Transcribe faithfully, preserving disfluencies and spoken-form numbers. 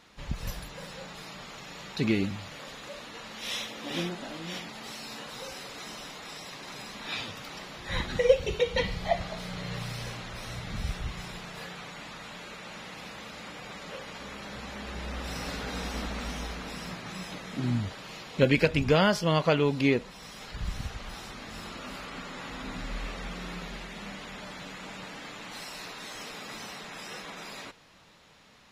Sige. Mm. Gabi katigas, mga kalugit.